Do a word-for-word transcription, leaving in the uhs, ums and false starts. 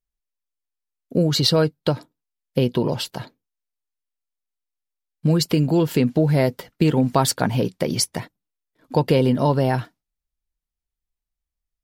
Uusi soitto, ei tulosta. Muistin Gulfin puheet pirun paskanheittäjistä. Kokeilin ovea.